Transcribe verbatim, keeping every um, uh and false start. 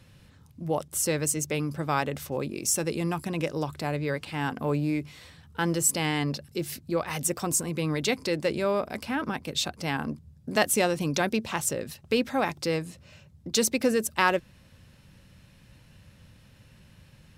what service is being provided for you so that you're not going to get locked out of your account, or you understand if your ads are constantly being rejected that your account might get shut down. That's the other thing. Don't be passive. Be proactive. Just because it's out of